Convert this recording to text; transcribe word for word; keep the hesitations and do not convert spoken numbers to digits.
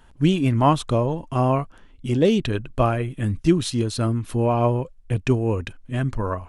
We in Moscow are elated by enthusiasm for our adored emperor.